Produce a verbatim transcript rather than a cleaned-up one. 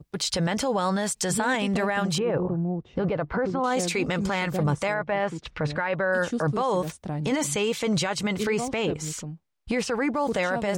approach to mental wellness designed around you. You'll get a personalized treatment plan from a therapist, prescriber, or both in a safe and judgment-free space. Your Cerebral therapist